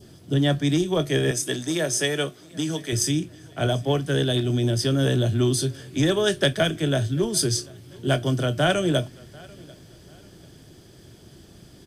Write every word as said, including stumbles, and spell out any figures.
Doña Pirigua, que desde el día cero dijo que sí al aporte de las iluminaciones de las luces. Y debo destacar que las luces la contrataron y la